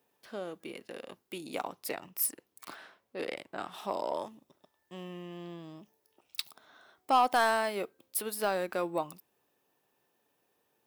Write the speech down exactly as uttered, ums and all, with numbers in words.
特别的必要这样子。对，然后嗯，不知道大家有知不知道有一个网